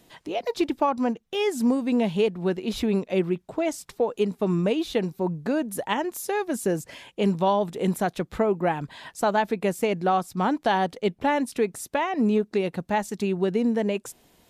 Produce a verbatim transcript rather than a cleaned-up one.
The Energy Department is moving ahead with issuing a request for information for goods and services involved in such a program. South Africa said last month that it plans to expand nuclear capacity within the next